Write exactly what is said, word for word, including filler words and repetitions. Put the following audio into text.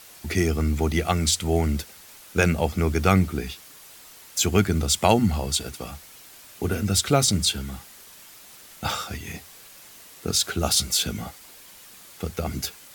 kehren, wo die Angst wohnt, wenn auch nur gedanklich, zurück in das Baumhaus etwa oder in das Klassenzimmer. Ach je, das Klassenzimmer. Verdammt,